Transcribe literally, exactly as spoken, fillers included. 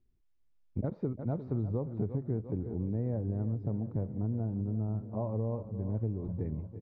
نفس نفس بالظبط فكرة الأمنية، اللي أنا مثلا ممكن أتمنى إن أنا أقرأ دماغ اللي قدامي.